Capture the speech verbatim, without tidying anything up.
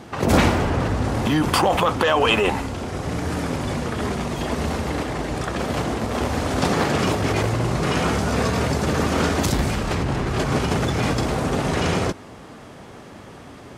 You proper belted him.